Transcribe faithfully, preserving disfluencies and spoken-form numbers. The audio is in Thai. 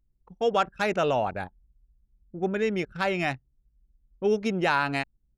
เขาก็วัดไข้ตลอดอะ กูก็ไม่ได้มีไข้ไง เพราะกูกินยาไง